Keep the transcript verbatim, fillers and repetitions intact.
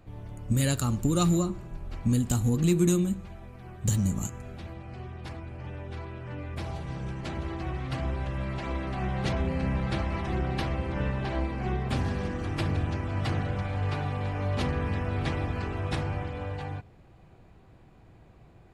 मेरा काम पूरा हुआ। मिलता हूँ अगली वीडियो में। धन्यवाद।